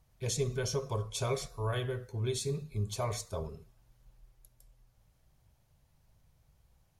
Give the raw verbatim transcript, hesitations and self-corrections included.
Es impreso por Charles River Publishing en Charlestown.